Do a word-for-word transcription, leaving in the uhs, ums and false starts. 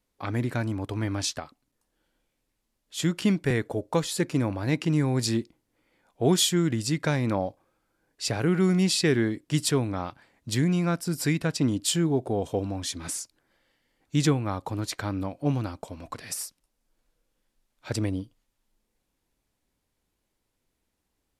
アメリカに求めました。習近平国家主席の招きに応じ、欧州理事会のシャルル・ミシェル議長がじゅうにがつついたちに中国を訪問します。以上がこの時間の主な項目です。はじめに、